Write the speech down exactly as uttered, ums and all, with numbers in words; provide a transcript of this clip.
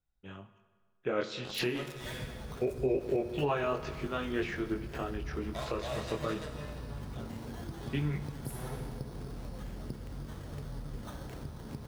Ya. Gerçi şey o, o okul hayatı falan yaşıyordu bir tane çocuk saçma sapan. Bilmiyorum.